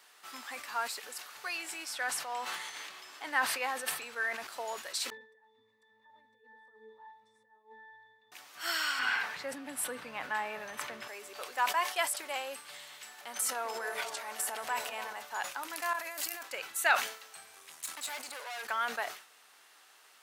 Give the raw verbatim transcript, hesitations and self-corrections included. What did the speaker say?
Oh my gosh, it was crazy stressful. And now Fia has a fever and a cold that she She hasn't been sleeping at night and it's been crazy, but we got back yesterday and so we're trying to settle back in, and I thought, oh my god, I gotta do an update. So I tried to do it while I was gone, but